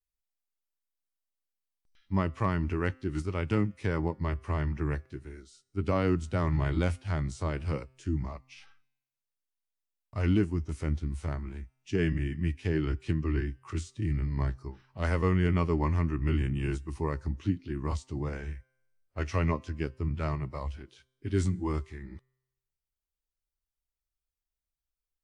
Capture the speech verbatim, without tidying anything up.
My prime directive is that I don't care what my prime directive is. The diodes down my left-hand side hurt too much. I live with the Fenton family. Jamie, Michaela, Kimberly, Christine, and Michael. I have only another one hundred million years before I completely rust away. I try not to get them down about it. It isn't working.